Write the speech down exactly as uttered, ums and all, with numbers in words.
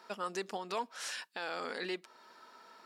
indépendants, euh, les